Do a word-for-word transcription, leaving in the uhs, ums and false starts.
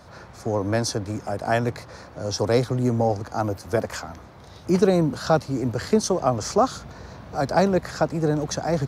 voor mensen die uiteindelijk uh, zo regulier mogelijk aan het werk gaan. Iedereen gaat hier in beginsel aan de slag. Uiteindelijk gaat iedereen ook zijn eigen